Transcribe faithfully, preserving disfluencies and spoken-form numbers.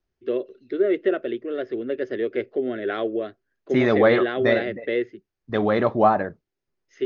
¿Tú, tú te viste la película, la segunda que salió, que es como en el agua, Sí, cómo The se ve Weight, el agua, las the, the, especies? the Weight of Water. Sí,